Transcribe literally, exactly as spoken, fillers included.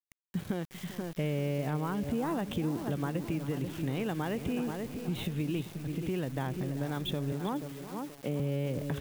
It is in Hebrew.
אמרתי יאללה, כאילו למדתי את זה לפני, למדתי בשבילי, רציתי לדעת, אני בן אדם שאוהב ללמוד.